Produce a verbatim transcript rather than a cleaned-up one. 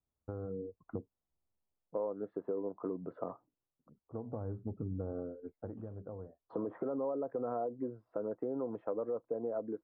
كلوب. اه نفسي في يورجن كلوب بصراحه. كلوب هيظبط ال- الفريق جامد قوي يعني. بس المشكله ان هو قال لك انا هاجز سنتين ومش هدرب تاني قبل